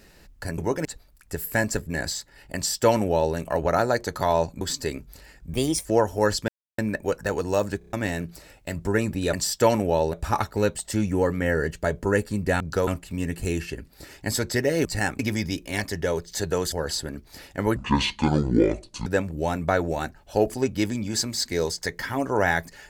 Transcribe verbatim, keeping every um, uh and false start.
We're going to defensiveness and stonewalling, or what I like to call ghosting. These four horsemen that would, that would love to come in and bring the and stonewall apocalypse to your marriage by breaking down ghost communication. And so today, I'm going to give you the antidotes to those horsemen. And we're just going to walk through them one by one, hopefully giving you some skills to counteract